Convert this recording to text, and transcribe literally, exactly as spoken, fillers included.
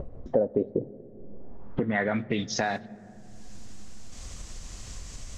estrategias que me hagan pensar.